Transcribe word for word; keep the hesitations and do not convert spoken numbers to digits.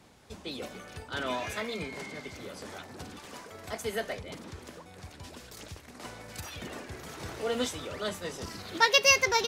切っていいよ。あのさんにんになってきていいよ。そしたらあっち手伝ってあげて。俺無視でいいよ。ナイスナイス。バケツやったバケ